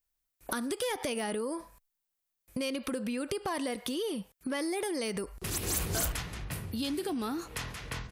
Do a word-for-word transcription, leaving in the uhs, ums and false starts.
అందుకే అత్తయ్య గారు నేనిప్పుడు బ్యూటీ పార్లర్కి వెళ్ళడం లేదు. ఎందుకమ్మా?